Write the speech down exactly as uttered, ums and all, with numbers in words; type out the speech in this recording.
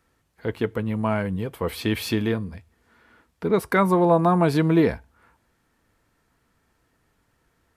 Как я понимаю, нет во всей Вселенной. Ты рассказывала нам о Земле.